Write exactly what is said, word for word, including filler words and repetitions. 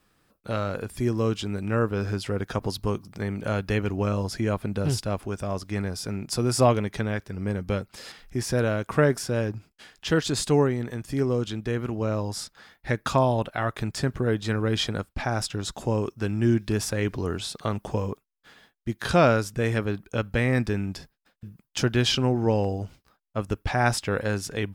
uh, a theologian that Nerva has read a couple's books named uh, David Wells. He often does mm. stuff with Os Guinness. And so this is all going to connect in a minute. But he said, uh, Craig said, church historian and theologian David Wells had called our contemporary generation of pastors, quote, the new disablers, unquote, because they have a- abandoned traditional role of the pastor as a